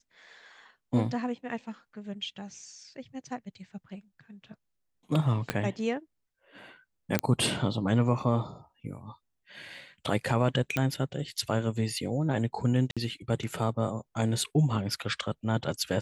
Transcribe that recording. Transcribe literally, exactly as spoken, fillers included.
Und Hm. da habe ich mir einfach gewünscht, dass ich mehr Zeit mit dir verbringen könnte. Ah, Bei okay. dir? Ja gut, also meine Woche, ja. Drei Cover-Deadlines hatte ich, zwei Revisionen, eine Kundin, die sich über die Farbe eines Umhangs gestritten hat, als wäre